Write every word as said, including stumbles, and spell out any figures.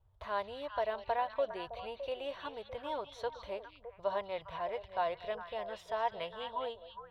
स्थानीय परंपरा को देखने के लिए हम इतने उत्सुक थे, वह निर्धारित कार्यक्रम के अनुसार नहीं हुई।